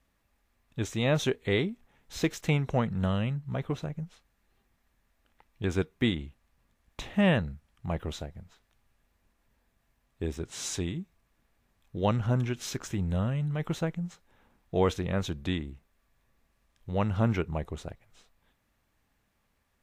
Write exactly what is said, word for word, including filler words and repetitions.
Is the answer A, sixteen point nine microseconds? Is it B, ten microseconds? Is it C, one hundred sixty-nine microseconds? Or is the answer D, one hundred microseconds?